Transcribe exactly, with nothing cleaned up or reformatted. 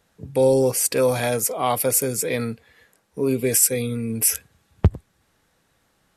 Bull still has offices in Louveciennes.